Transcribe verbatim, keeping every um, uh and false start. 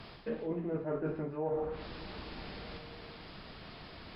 Unten ist halt ein bisschen so.